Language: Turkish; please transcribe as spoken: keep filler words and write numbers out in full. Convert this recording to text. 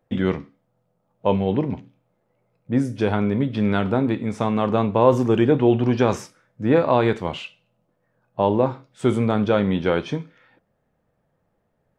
diyorum. Ama olur mu? Biz cehennemi cinlerden ve insanlardan bazılarıyla dolduracağız diye ayet var. Allah sözünden caymayacağı için